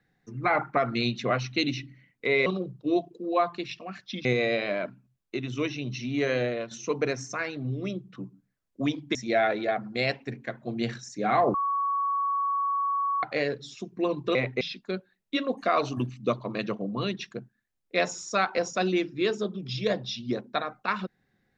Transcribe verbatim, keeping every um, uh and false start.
Exatamente, eu acho que eles é, um pouco a questão artística. É, eles hoje em dia é, sobressaem muito o interesse e a métrica comercial, é, suplantando a ética, e no caso do, da comédia romântica, essa, essa leveza do dia a dia, tratar